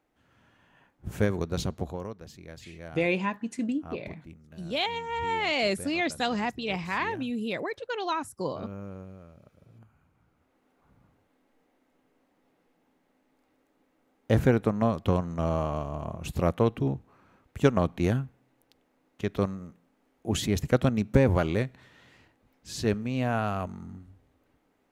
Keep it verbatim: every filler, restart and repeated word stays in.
Φεύγοντας, αποχωρώντας σιγά σιγά. Very happy to be here. Την, yes, την we are so happy to have you here. Where'd you go to law school? Uh, έφερε τον, τον uh, στρατό του πιο νότια και τον, ουσιαστικά τον υπέβαλε σε μία